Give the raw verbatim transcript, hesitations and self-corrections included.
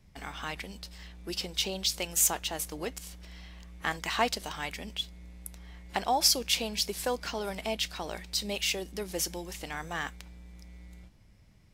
in our hydrant, we can change things such as the width and the height of the hydrant, and also change the fill color and edge color to make sure that they're visible within our map.